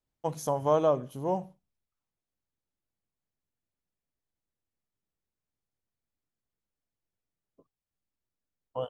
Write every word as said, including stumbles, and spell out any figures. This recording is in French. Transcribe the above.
qui sont valables, tu vois. Ouais.